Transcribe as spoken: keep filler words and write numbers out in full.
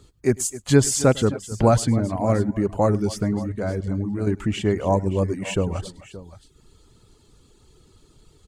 it's just such a blessing and an honor to be a part of this thing with you guys, and we really appreciate all the love that you show us.